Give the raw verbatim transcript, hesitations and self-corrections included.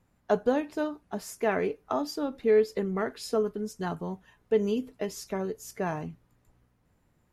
Alberto Ascari also appears in Mark Sullivan's novel "Beneath a Scarlet Sky".